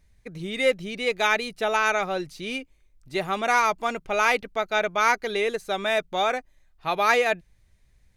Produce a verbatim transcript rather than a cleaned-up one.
धीरे धीरे गाड़ी चला रहल छी जे हमरा अपन फ्लाइट पकड़बाक लेल समय पर हवाई अड्डा